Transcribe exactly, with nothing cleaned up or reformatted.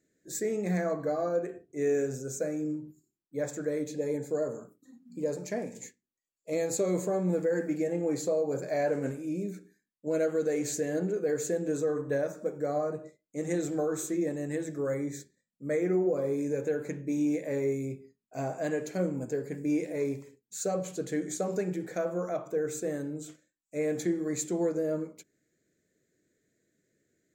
seeing how God is the same yesterday, today, and forever. He doesn't change. And so from the very beginning, we saw with Adam and Eve, whenever they sinned, their sin deserved death, but God, in his mercy and in his grace, made a way that there could be a uh, an atonement, there could be a substitute, something to cover up their sins and to restore them